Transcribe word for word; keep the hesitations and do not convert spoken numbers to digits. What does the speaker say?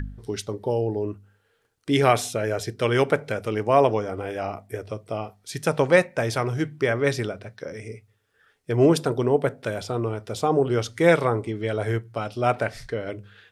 puiston koulun pihassa ja sitten oli opettajat oli valvojana ja, ja tota, sitten satoi vettä, ei saanut hyppiä vesilätäköihin. Ja muistan, kun opettaja sanoi, että Samuli, jos kerrankin vielä hyppäät lätäkköön,